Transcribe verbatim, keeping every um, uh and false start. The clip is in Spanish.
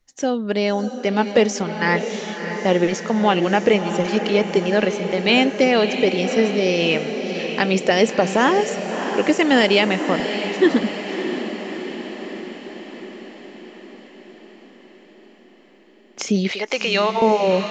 sobre un tema personal, tal vez como algún aprendizaje que haya tenido recientemente o experiencias de mm, amistades pasadas. Creo que se me daría mejor. Sí, fíjate que yo